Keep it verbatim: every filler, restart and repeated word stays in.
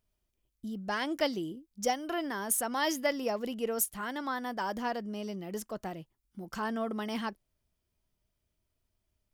ಈ ಬ್ಯಾಂಕಲ್ಲಿ ಜನ್ರನ್ನ ಸಮಾಜ್ದಲ್ಲಿ ಅವ್ರಿಗಿರೋ ಸ್ಥಾನಮಾನದ್ ಆಧಾರದ್ಮೇಲೆ ನಡೆಸ್ಕೊತಾರೆ, ಮುಖ ನೋಡ್ ಮಣೆ ಹಾಕ್ತಾರೆ.